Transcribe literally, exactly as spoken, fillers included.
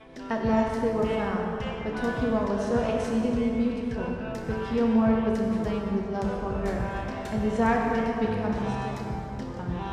At last they were found, but Tokiwa was so exceedingly beautiful that Kiyomori was inflamed with love for her and desired her to become his